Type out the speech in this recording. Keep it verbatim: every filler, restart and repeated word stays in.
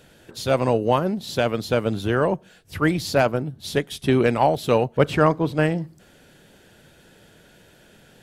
seven oh one, seven seven zero, three seven six two. And also, what's your uncle's name?